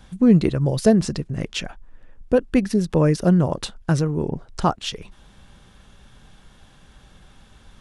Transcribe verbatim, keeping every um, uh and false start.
wounded a more sensitive nature, but Biggs's boys are not, as a rule, touchy.